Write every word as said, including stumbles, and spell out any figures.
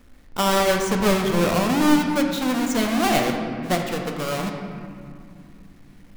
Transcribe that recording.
I suppose we're all on friction in the same way, ventured the girl.